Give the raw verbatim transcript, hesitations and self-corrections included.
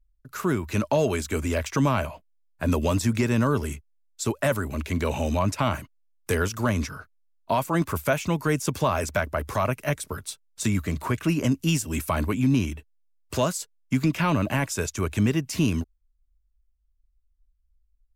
crew can always go the extra mile, and the ones who get in early so everyone can go home on time. There's Grainger, offering professional-grade supplies backed by product experts so you can quickly and easily find what you need. Plus, you can count on access to a committed team